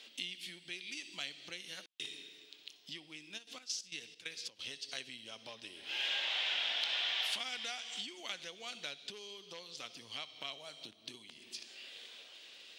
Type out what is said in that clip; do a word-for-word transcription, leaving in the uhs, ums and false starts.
If you believe my prayer, you will never see a trace of H I V in your body. Father, you are the one that told us that you have power to do it.